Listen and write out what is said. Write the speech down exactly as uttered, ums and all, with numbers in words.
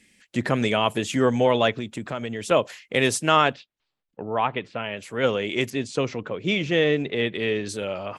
to come to the office, you are more likely to come in yourself. And it's not rocket science, really. It's it's social cohesion. It is uh,